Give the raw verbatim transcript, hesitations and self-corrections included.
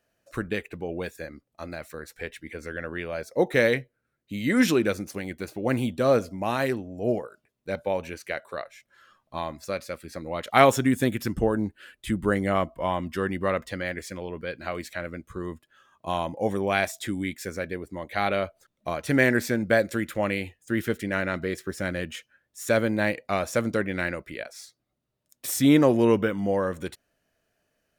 predictable with him on that first pitch, because they're going to realize, okay, he usually doesn't swing at this, but when he does, my Lord, that ball just got crushed. Um, so that's definitely something to watch. I also do think it's important to bring up, um, Jordan, you brought up Tim Anderson a little bit and how he's kind of improved um, over the last two weeks, as I did with Moncada. Uh, Tim Anderson batting three twenty, three fifty-nine on base percentage, seven thirty-nine O P S. Seeing a little bit more of the